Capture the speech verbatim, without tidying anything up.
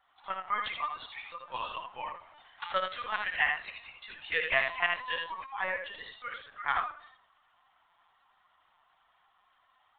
for the merging on the street of Kuala Lumpur. Out of two hundred sixty-two tear gas canisters were fired to disperse the crowd.